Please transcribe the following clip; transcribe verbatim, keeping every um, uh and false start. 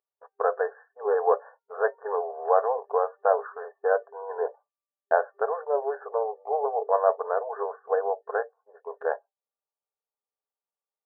протащила его, закинув в воронку, оставшуюся от мины. Осторожно высунув голову, он обнаружил своего противника.